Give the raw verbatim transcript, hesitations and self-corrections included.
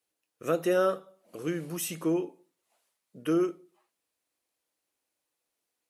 vingt et un rue Boucicaut, deux,